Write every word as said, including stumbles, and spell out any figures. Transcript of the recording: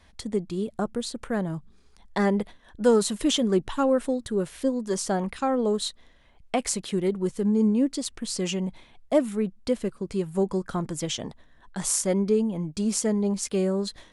to the D upper soprano, and, though sufficiently powerful to have filled the San Carlos, executed with the minutest precision every difficulty of vocal composition, ascending and descending scales,